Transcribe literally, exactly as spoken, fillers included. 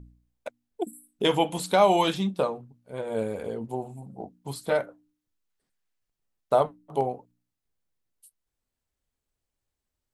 Eu vou buscar hoje, então. É, eu vou, vou buscar. Tá bom.